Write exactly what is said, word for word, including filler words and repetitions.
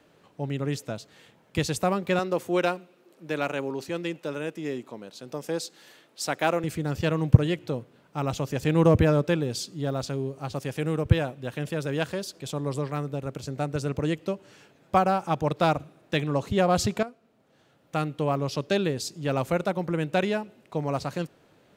o minoristas, que se estaban quedando fuera de la revolución de Internet y de e-commerce. Entonces, sacaron y financiaron un proyecto a la Asociación Europea de Hoteles y a la Asociación Europea de Agencias de Viajes, que son los dos grandes representantes del proyecto, para aportar tecnología básica tanto a los hoteles y a la oferta complementaria como a las agencias.